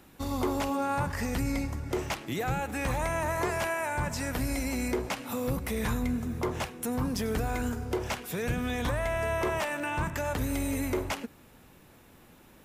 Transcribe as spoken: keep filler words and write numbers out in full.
आखिरी याद है आज भी होके हम तुम जुदा फिर मिले